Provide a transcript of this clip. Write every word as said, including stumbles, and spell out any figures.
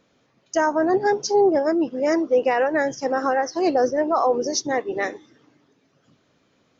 جوانان همچنین به من میگویند نگرانند که مهارت‌های لازم را آموزش نبینند.